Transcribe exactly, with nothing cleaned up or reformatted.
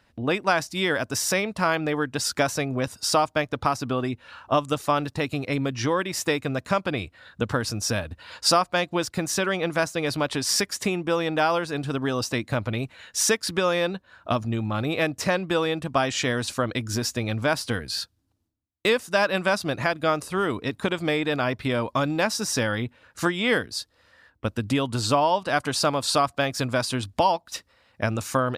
late last year at the same time they were discussing with SoftBank the possibility of the fund taking a majority stake in the company, the person said. SoftBank was considering investing as much as sixteen billion dollars into the real estate company, six billion dollars of new money, and ten billion dollars to buy shares from existing investors. If that investment had gone through, it could have made an I P O unnecessary for years. But the deal dissolved after some of SoftBank's investors balked, and the firm